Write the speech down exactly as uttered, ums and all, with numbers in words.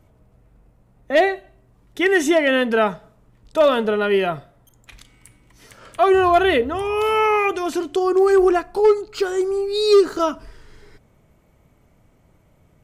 ¿Eh? ¿Quién decía que no entra? Todo entra en la vida. ¡Ay, no lo agarré! ¡No! Tengo que hacer todo nuevo, la concha de mi vieja.